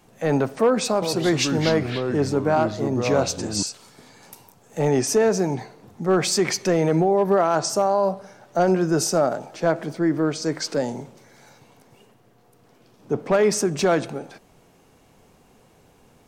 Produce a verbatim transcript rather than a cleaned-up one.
And the first observation, observation to make is about injustice. And he says in verse sixteen, and moreover I saw under the sun, chapter three, verse sixteen, the place of judgment.